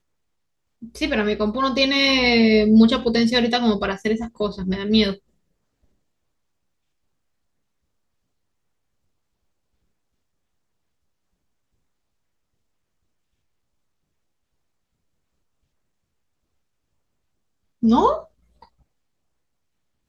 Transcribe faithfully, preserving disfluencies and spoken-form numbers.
Sí, pero mi compu no tiene mucha potencia ahorita como para hacer esas cosas, me da miedo. ¿No?